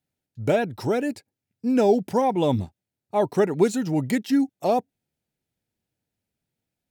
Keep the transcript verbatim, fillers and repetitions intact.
Bad credit? No problem. Our credit wizards will get you up